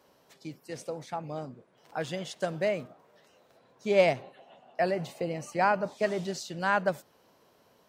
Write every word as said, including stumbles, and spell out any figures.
que vocês estão chamando, a gente também, que é, ela é diferenciada porque ela é destinada